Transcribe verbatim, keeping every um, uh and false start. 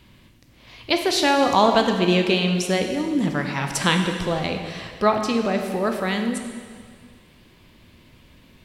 It's the show all about the video games that you'll never have time to play. Brought to you by four friends